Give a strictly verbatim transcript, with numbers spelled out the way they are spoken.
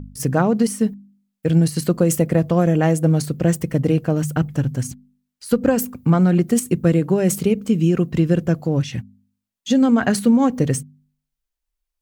Susigaudusi ir nusisuko į sekretorę, leisdama suprasti, kad reikalas aptartas. Suprask, mano lytis įpareigoja srėbti vyrų privirtą košę. Žinoma, esu moteris,